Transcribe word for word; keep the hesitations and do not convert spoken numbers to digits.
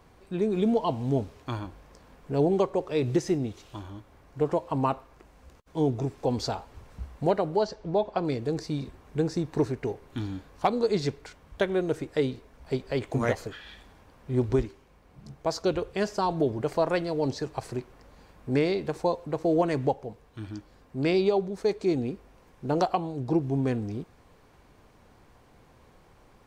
li li mu am moom. ne war nga toog ay décennies. dootoo amaat un groupe comme ça moo tax boo boo ko amee da nga siy da nga siy profité. xam nga Égypte teg leen na fi ay ay ay coupe d'Afrique yu bëri parce que de instant boobu dafa ràññe woon sur Afrique mais dafa dafa wone boppam. mais yow bu fekkee ni da nga am groupe bu mel nii.